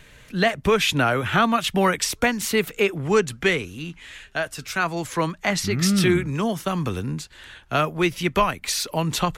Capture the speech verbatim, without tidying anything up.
Let Bush know how much more expensive it would be uh, to travel from Essex mm. to Northumberland uh, with your bikes on top